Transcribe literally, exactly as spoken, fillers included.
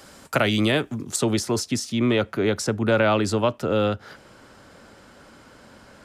krajině v souvislosti s tím, jak, jak se bude realizovat